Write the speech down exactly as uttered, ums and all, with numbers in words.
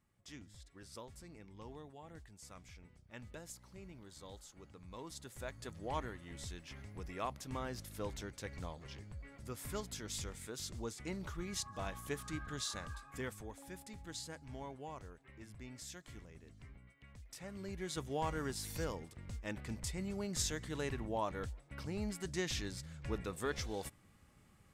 reduced, resulting in lower water consumption and best cleaning results with the most effective water usage with the optimized filter technology. The filter surface was increased by fifty percent, therefore fifty percent more water is being circulated. ten liters of water is filled, and continuing circulated water cleans the dishes with the virtual